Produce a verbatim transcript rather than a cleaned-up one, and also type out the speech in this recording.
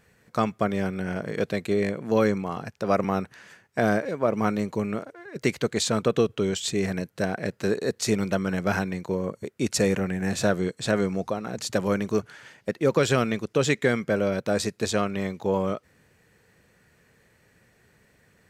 kampanjan jotenkin voimaa, että varmaan, varmaan niin kuin TikTokissa on totuttu just siihen, että, että, että siinä on tämmöinen vähän niin kuin itseironinen sävy, sävy mukana, että sitä voi niin kuin, että joko se on niin kuin tosi kömpelöä tai sitten se on niin kuin